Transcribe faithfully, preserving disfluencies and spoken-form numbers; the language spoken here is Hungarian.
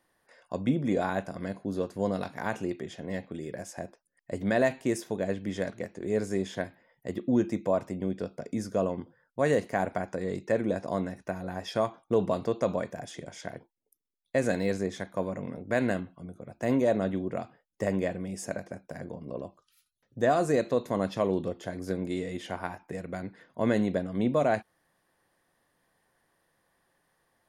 A Biblia által meghúzott vonalak átlépése nélkül érezhet. Egy meleg kézfogás bizsergető érzése, egy ultiparti nyújtotta izgalom, vagy egy kárpátaljai terület annektálása lobbantott a bajtársiasság. Ezen érzések kavarognak bennem, amikor a tengernagyúrra, tengermély szeretettel gondolok. De azért ott van a csalódottság zöngéje is a háttérben, amennyiben a mi barát